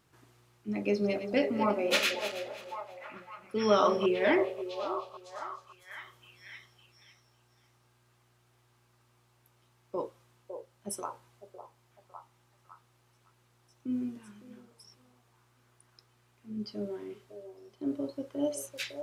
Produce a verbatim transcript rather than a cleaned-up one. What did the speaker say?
And that gives me a bit more of a glow here. Oh, that's a lot. Mm, down. Come into my temples with this.